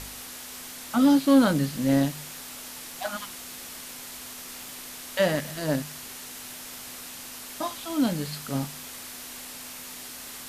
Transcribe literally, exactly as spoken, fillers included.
ああ、そうなんですね。あの、ええ、ええ。あ、そうなんですか。